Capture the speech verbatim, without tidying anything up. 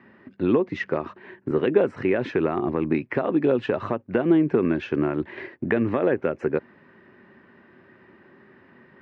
לא תשכח, זה רגע הזכייה שלה, אבל בעיקר בגלל שאחת דנה אינטרנשיונל גנבה לה את ההצגה.